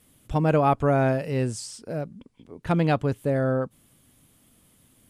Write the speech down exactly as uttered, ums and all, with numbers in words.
Palmetto Opera is uh, coming up with their